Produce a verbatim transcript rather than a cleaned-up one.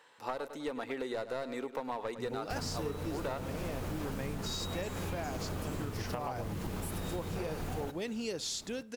ಭಾರತೀಯ ಮಹಿಳೆಯಾದ ನಿರುಪಮಾ ವೈದ್ಯನಾಥನ್ ಅವರು ಕೂಡ for when he has stood